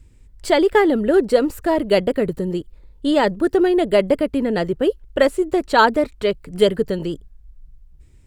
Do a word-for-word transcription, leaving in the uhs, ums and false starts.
చలికాలంలో జంస్కార్ గడ్డకడుతుంది, ఈ అద్భుతమైన గడ్డకట్టిన నదిపై ప్రసిద్ధ చాదర్ ట్రెక్ జరుగుతుంది.